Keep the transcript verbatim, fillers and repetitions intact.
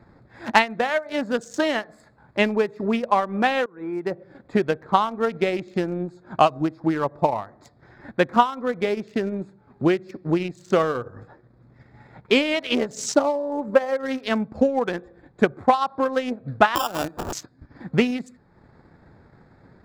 And there is a sense in which we are married to the congregations of which we are a part, the congregations which we serve. It is so very important to properly balance these